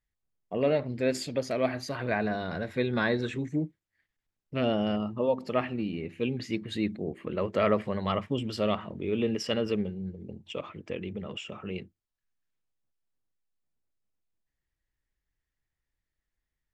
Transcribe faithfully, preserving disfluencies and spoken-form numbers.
والله انا كنت لسه بسأل واحد صاحبي على على فيلم عايز اشوفه. فهو اقترح لي فيلم سيكو سيكو، لو تعرفه. انا معرفوش بصراحة، وبيقول لي ان لسه نازل من من شهر تقريبا او شهرين.